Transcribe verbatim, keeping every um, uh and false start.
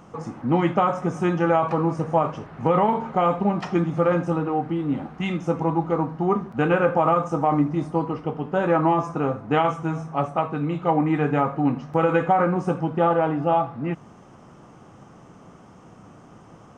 Nu uitați că sângele apă nu se face. Vă rog ca atunci când diferențele de opinie tind să producă rupturi, de nereparat să vă amintiți totuși că puterea noastră de astăzi a stat în mica unire de atunci, fără de care nu se putea realiza nici